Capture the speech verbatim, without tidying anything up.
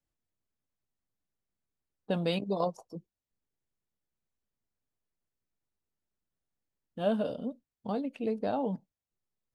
Também gosto. Aham. Olha que legal.